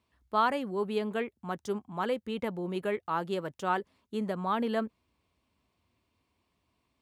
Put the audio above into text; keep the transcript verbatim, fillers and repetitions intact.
பாறை ஓவியங்கள் மற்றும் மலை பீடபூமிகள் ஆகியவற்றால் இந்த மாநிலம்